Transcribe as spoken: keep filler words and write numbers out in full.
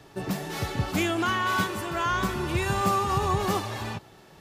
Feel my